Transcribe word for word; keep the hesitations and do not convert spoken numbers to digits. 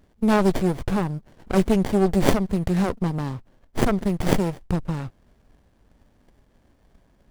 Now that you have come, I think you will do something to help Mamma, something to save Papa."